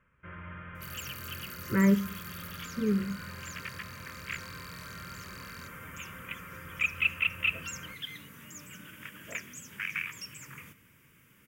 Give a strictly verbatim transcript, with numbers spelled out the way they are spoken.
Mas, hum.